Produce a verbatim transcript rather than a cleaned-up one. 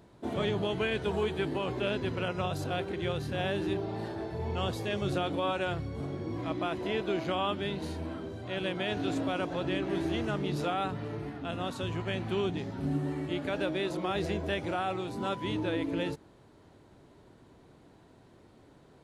Foi um momento muito importante para a nossa arquidiocese. Nós temos agora, a partir dos jovens, elementos para podermos dinamizar a nossa juventude e cada vez mais integrá-los na vida eclesiástica.